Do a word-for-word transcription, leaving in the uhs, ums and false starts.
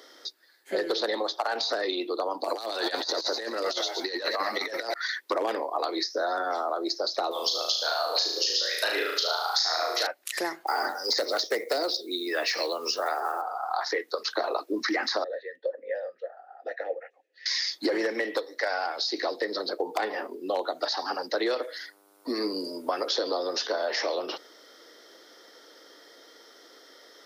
Eh, tots teníem l'esperança i tothom en parlava de que al setembre doncs, es podia allargar una miqueta, però bueno, a la vista, a la vista està doncs, que la situació sanitària doncs, s'ha agreujat en certs aspectes i d'això doncs, ha fet doncs, que la confiança de la gent torni doncs, a decaure. No? I evidentment, tot i que sí que el temps ens acompanya, no el cap de setmana anterior, mmm, bueno, sembla doncs, que això doncs,